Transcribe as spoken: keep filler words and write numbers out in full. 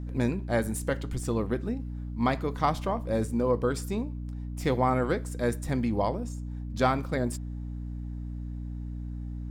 as Inspector Priscilla Ridley, Michael Kostroff as Noah Burstein, Tijuana Ricks as Tembi Wallace, John Clarence